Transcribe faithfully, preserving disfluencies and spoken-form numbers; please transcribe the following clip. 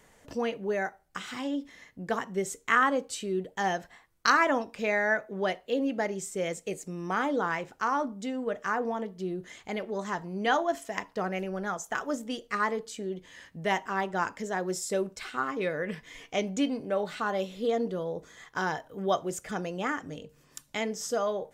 Point where I got this attitude of, I don't care what anybody says. It's my life. I'll do what I want to do, and it will have no effect on anyone else. That was the attitude that I got because I was so tired and didn't know how to handle uh, what was coming at me. And so